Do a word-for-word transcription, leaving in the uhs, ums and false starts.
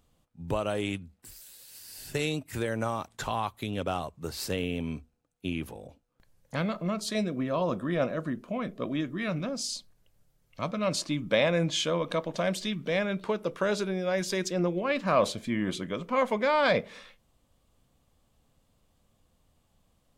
but I think they're not talking about the same evil. I'm not, I'm not saying that we all agree on every point, but we agree on this. I've been on Steve Bannon's show a couple times. Steve Bannon put the president of the United States in the White House a few years ago. He's a powerful guy.